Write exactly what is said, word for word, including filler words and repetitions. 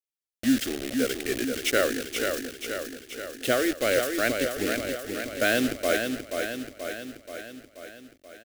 usually dedicated to chariot, chariot, chariot, chariot, carried by a frantic wind, band, band, band, band, band, band, band.